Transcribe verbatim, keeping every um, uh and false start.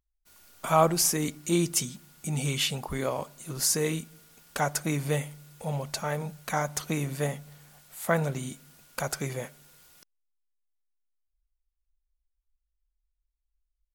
How to say eighty in Haitian Creole? You'll say quatre-vingts. One more time, quatre-vingts. Finally, quatre-vingts.